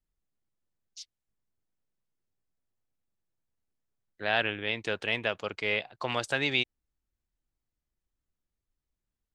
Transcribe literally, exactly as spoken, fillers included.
Claro, el veinte o treinta porque como está dividido,